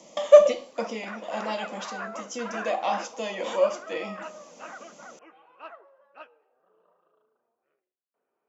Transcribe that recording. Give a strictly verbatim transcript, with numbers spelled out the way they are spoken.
Did, okay, another question. Did you do that after your birthday?